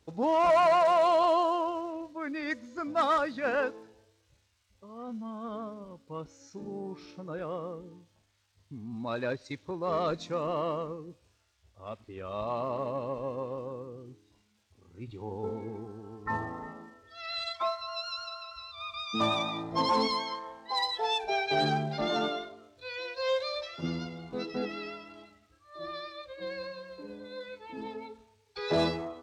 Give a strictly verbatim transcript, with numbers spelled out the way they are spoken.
Вовник знает, она послушная, молясь и плача, опять придет.